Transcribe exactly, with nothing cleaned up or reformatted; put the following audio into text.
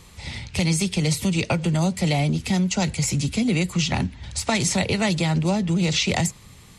کە نزیکە لە سنووری ئەردنەوە کە لایەنی کەم چوار کەسی دیکە لەوێ کوژران. سوپای ئیسرائیل ڕایگەیاندووە دوو هێرشی ئەس